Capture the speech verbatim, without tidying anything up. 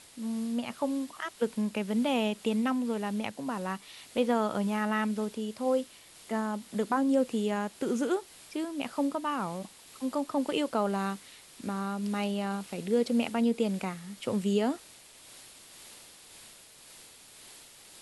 Ừm, mẹ không có áp lực cái vấn đề tiền nong, rồi là mẹ cũng bảo là bây giờ ở nhà làm rồi thì thôi, ờ, được bao nhiêu thì, ờ, tự giữ, chứ mẹ không có bảo không không không có yêu cầu là mà mày, ờ, phải đưa cho mẹ bao nhiêu tiền cả, trộm vía.